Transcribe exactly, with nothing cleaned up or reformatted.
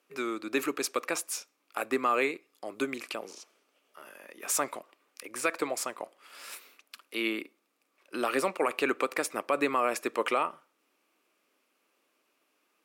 de, de développer ce podcast a démarré en deux mille quinze, euh, il y a cinq ans, exactement cinq ans. Et la raison pour laquelle le podcast n'a pas démarré à cette époque-là,